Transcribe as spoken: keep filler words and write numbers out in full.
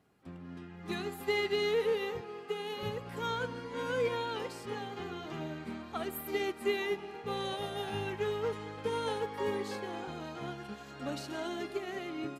Gözlerimde kanlı yaşlar, hasretin bağrımda kışlar, başa geldi.